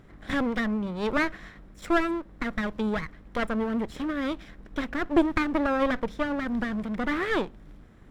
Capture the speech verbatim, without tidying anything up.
ทำตามนี้ว่าช่วงปลายปลายปีอ่ะแกจะมีวันหยุดใช่ไหมแกก็บินตามไปเลยเราไปเที่ยวลัมบัมกันก็ได้